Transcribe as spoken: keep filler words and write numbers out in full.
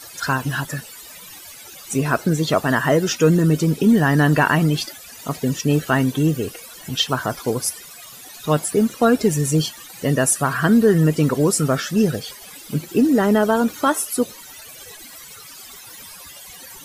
getragen hatte. Sie hatten sich auf eine halbe Stunde mit den Inlinern geeinigt, auf dem schneefreien Gehweg, ein schwacher Trost. Trotzdem freute sie sich, denn das Verhandeln mit den Großen war schwierig, und Inliner waren fast so